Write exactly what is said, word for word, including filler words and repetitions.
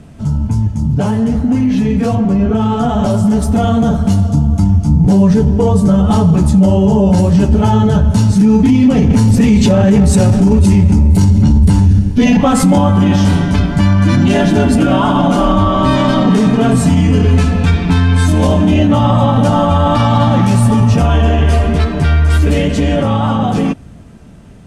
Дальних мы живем мы в разных странах. Может поздно, а быть может рано. С любимой встречаемся в пути. Ты посмотришь нежным взглядом, и красивых слов не надо, и случайной встречи рады.